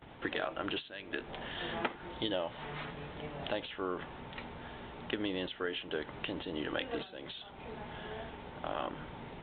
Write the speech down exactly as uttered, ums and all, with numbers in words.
freak out. I'm just saying that, you know, thanks for giving me the inspiration to continue to make these things. Um,